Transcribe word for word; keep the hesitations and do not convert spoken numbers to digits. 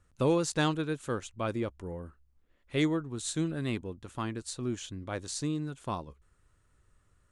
Though astounded at first by the uproar, Hayward was soon enabled to find its solution by the scene that followed.